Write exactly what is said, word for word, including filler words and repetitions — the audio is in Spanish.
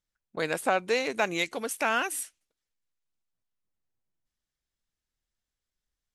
Buenas tardes, Daniel, ¿cómo estás?